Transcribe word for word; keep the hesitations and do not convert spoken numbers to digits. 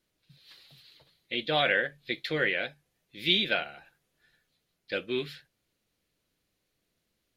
A daughter, Victoria, Viva! De Boef.